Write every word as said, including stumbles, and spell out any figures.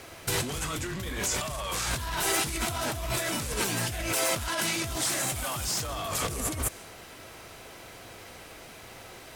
one hundred minutes of non-stop.